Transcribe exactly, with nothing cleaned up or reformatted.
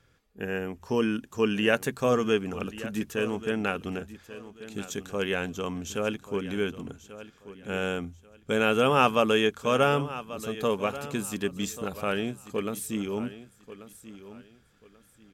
کل کلیت کار رو ببینه. حالا تو دیتیل ممکنه ندونه که چه کاری انجام میشه ولی کلی بدونه. به نظرم اولای کارم مثلا تا وقتی که زیر بیست نفرین کلا سی او